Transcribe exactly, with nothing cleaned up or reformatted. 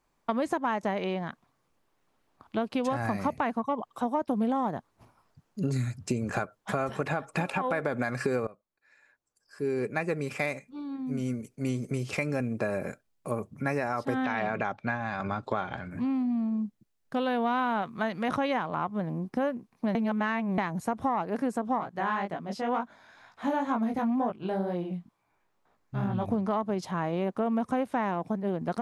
เขาไม่สบายใจเองอ่ะเราคิดว่าใช่ ของเข้าไปเขาก็เขาก็เอาตัวไม่รอดอ่ะจริงครับเพราะเพราะถ้าถ้าถ้าเพราะเขาไปแบบนั้นคือแบบคือน่าจะมีแค่อืมมีมีมีแค่เงินแต่เออน่าจะเอาไปใช่ตายเอาดาบหน้ามากกว่านะอืมก็เลยว่าไม่ไม่ค่อยอยากรับเหมือนก็เหมือนกับแม่อย่างซัพพอร์ตก็คือซัพพอร์ตได้แต่ไม่ใช่ว่าให้เราทำให้ทั้งหมดเลย อ่าอืมแล้วคุณก็เอาไปใช้ก็ไม่ค่อยแฟร์กับคนอื่นแล้วก็